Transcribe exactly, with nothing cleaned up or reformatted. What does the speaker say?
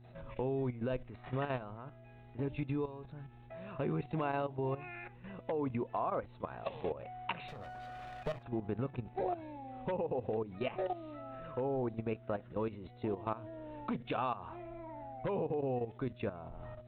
Oh, you like to smile, huh? Is that what you do all the time? Are you a smile boy? Oh, you are a smile boy. Excellent. That's what we've been looking for. Oh, yes. Oh, you make like noises too, huh? Good job. Oh, good job.